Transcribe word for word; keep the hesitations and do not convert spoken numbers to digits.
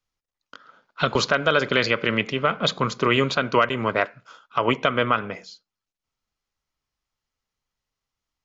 Al costat de l'església primitiva es construí un santuari modern, avui també malmès.